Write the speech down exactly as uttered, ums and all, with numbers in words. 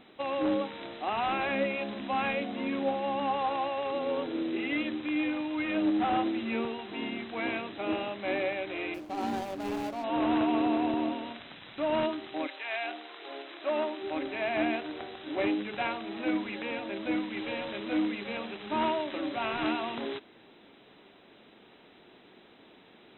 I invite you all. If you will come, you'll be welcome anytime at all. Don't forget, don't forget, when you're down in Louisville, in Louisville, in Louisville, just call around.